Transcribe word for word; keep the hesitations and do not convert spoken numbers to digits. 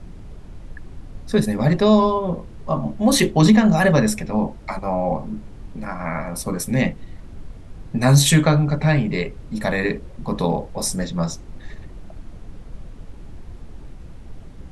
そうですね。割と、あももしお時間があればですけど、あの、な、そうですね。何週間か単位で行かれることをお勧めします。